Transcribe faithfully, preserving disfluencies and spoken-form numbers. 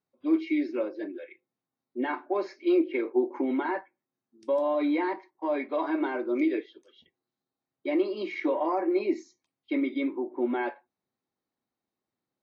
دو چیز لازم داریم. نخست این که حکومت باید پایگاه مردمی داشته باشه. یعنی این شعار نیست که میگیم حکومت